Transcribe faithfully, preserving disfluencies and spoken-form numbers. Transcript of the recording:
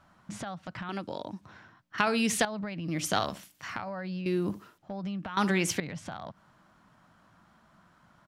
self-accountable? How are you celebrating yourself? How are you holding boundaries for yourself?